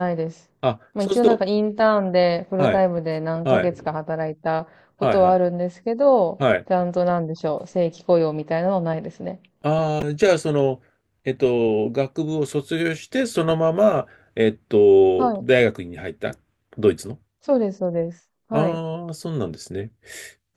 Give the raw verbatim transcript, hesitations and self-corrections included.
ないです。あ、まあ、一応なんかそうすると、インターンでフルはい、タイムで何ヶはい、月か働いたこはい、とははい、あるんですけど、はい。ちゃんとなんでしょう、正規雇用みたいなのはないですね。ああ、じゃあ、その、えっと、学部を卒業して、そのまま、えっと、はい。大学に入ったドイツの。そうです、そうです。はい。ああ、そうなんですね。